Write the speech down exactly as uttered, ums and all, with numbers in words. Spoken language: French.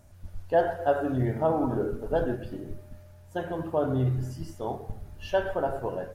quatre avenue Raoul Vadepied, cinquante-trois mille six cents Châtres-la-Forêt